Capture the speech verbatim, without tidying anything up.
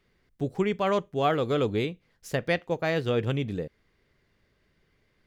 পুখুৰী পাৰত পোৱাৰ লগে লগেই চেপেত ককায়ে জয়ধ্বনি দিলে